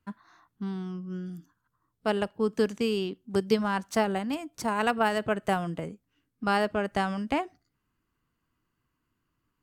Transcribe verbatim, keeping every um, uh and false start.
హ్మ్. వాళ్ళ కూతురిది బుద్ధి మార్చాలని చాలా బాధపడతా ఉంటది. బాధపడతా ఉంటే